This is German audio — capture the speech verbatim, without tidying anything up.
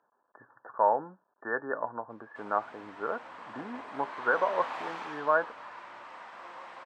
diesen Traum, der dir auch noch ein bisschen nachhängen wird. Wie musst du selber ausgehen, inwieweit